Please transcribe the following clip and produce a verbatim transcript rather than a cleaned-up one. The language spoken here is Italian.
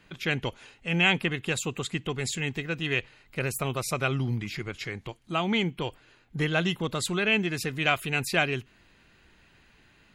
per cento e neanche per chi ha sottoscritto pensioni integrative che restano tassate all'undici per cento. L'aumento dell'aliquota sulle rendite servirà a finanziare il